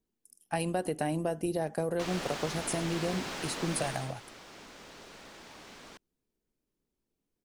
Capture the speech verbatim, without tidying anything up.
Hainbat eta hainbat dira gaur egun proposatzen diren hizkuntza arauak.